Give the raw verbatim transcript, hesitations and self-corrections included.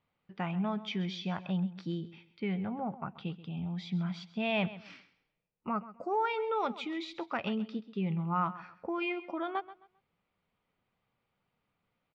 舞台の中止や延期というのも、まあ、経験をしまして、まあ、公演の中止とか延期っていうのは、こういうコロナ